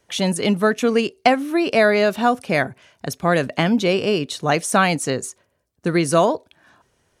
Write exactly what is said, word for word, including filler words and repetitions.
in virtually every area of healthcare as part of M J H Life Sciences. The result?